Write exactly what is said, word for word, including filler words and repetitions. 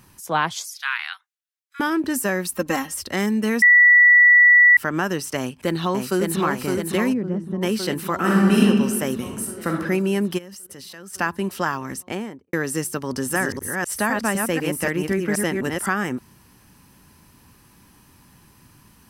slash style. Mom deserves the best, and there's for Mother's Day, then Whole Foods Market. They're your destination for unbeatable savings. From premium gifts to show-stopping flowers and irresistible desserts. Start by saving thirty-three percent with Prime.